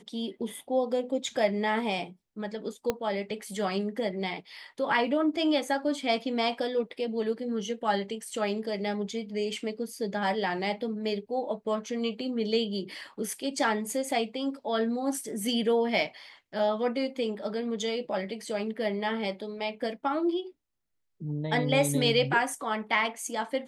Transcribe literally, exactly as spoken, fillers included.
कि उसको अगर कुछ करना है, मतलब उसको पॉलिटिक्स ज्वाइन करना है, तो आई डोंट थिंक ऐसा कुछ है कि मैं कल उठ के बोलूँ कि मुझे पॉलिटिक्स ज्वाइन करना है, मुझे देश में कुछ सुधार लाना है तो मेरे को अपॉर्चुनिटी मिलेगी। उसके chances I think almost zero है। व्हाट डू यू थिंक, अगर मुझे पॉलिटिक्स ज्वाइन करना है तो मैं कर पाऊंगी नहीं नहीं अनलेस नहीं मेरे पास कॉन्टैक्ट्स या फिर